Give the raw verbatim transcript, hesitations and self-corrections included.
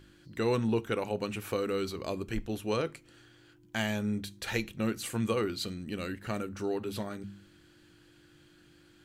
Go and look at a whole bunch of photos of other people's work and take notes from those and, you know, kind of draw design.